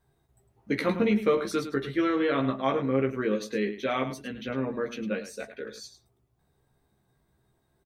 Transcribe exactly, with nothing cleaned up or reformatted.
The company focuses particularly on the automotive real estate, jobs, and general merchandise sectors.